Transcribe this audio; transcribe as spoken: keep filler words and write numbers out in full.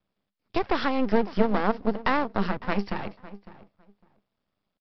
Get the high-end goods you'll love without the high price tag.